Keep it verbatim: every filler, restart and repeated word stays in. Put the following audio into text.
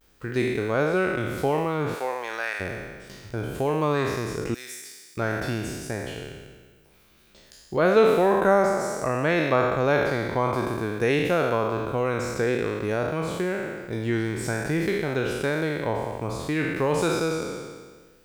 predict the weather in formal formulae, and formally since at least nineteenth century. Weather forecasts are made by collecting quantitative data about the current state of the atmosphere and using scientific understanding of atmospheric processes